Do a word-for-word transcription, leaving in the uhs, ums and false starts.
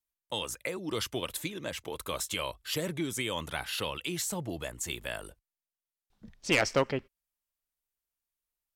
Az Eurosport filmes podcastja Sergőzi Andrással és Szabó Bencével. Sziasztok! Egy